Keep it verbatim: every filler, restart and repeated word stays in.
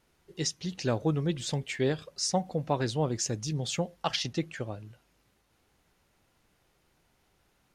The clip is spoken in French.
explique la renommée du sanctuaire sans comparaison avec sa dimension architecturale.